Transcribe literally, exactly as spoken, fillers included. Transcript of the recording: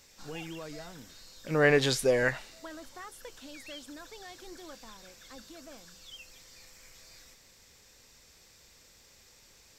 when you are young. And Reyna's just there. Well, if that's the case, there's nothing I can do about it. I give in.